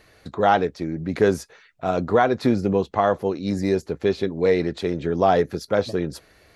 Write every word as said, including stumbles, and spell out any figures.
Gratitude, because uh, gratitude is the most powerful, easiest, efficient way to change your life, especially in